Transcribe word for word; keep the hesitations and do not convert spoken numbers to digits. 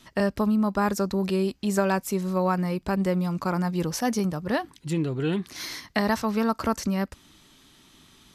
pomimo bardzo długiej izolacji wywołanej pandemią koronawirusa. Dzień dobry. Dzień dobry. Rafał wielokrotnie